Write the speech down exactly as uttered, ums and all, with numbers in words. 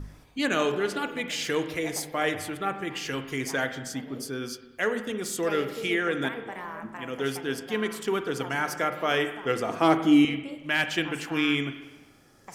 You know, there's not big showcase fights. There's not big showcase action sequences. Everything is sort of here, and then you know, there's there's gimmicks to it. There's a mascot fight. There's a hockey match in between.